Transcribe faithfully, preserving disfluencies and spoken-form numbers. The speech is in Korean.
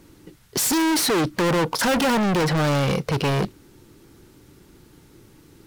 쓰일 수 있도록 설계하는 게 저의 되게